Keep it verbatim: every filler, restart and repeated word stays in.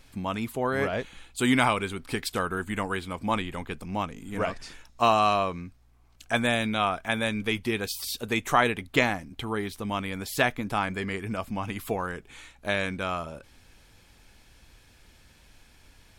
money for it. Right. So you know how it is with Kickstarter. If you don't raise enough money, you don't get the money. You know? Right. Um, and then uh, and then they did a they tried it again to raise the money, and the second time they made enough money for it, and. Uh,